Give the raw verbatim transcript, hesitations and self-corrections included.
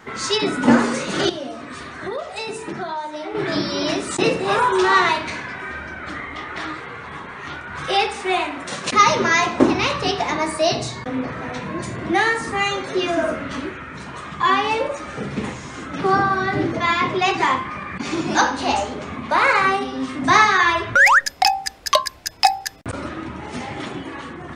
She is not here. Who is calling, please? This is Mike. It's friend. Hi, Mike. Can I take a message? No, thank you. I'll call back later. Okay. Bye. Bye.